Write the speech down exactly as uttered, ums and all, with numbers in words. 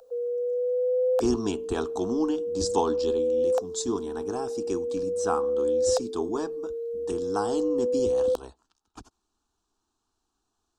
Permette al Comune di svolgere le funzioni anagrafiche utilizzando il sito web dell'A N P R.